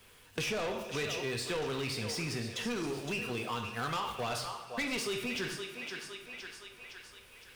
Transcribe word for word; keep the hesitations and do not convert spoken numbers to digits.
The show, which is still releasing season two weekly on Paramount Plus, previously featured